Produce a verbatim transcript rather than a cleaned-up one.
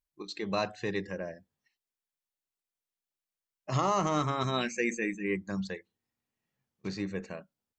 उसके बाद फिर इधर आया। हाँ हाँ हाँ हाँ, सही सही सही, एकदम सही। उसी पे था।